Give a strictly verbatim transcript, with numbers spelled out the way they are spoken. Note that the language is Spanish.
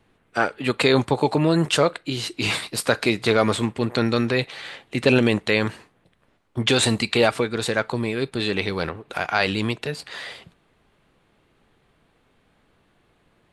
Ah, yo quedé un poco como en shock y, y hasta que llegamos a un punto en donde literalmente yo sentí que ella fue grosera conmigo y pues yo le dije, bueno, ha- hay límites.